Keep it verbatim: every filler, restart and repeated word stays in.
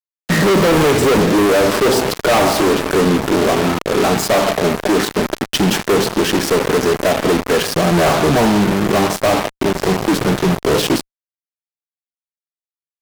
În exemplu, au fost cazuri când am lansat concurs pentru cinci posturi și s-au prezentat trei persoane, acum am lansat un concurs pentru un post și